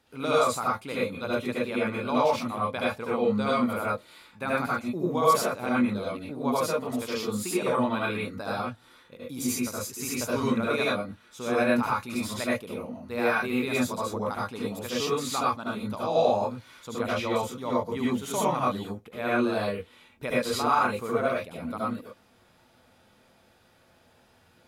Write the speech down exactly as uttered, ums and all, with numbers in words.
lös tackling. Där jag tycker att Emil Larsson har bättre omdöme för att den tackling, oavsett är min övning, oavsett om Oskarsund ser honom eller inte i sista, sista hundradelen, så är det en tackling som släcker honom. Det är, det är en så svår tackling. Oskarsund slappnar inte av som kanske Jakob Josefsson hade gjort eller Peter Slarik förra veckan. Utan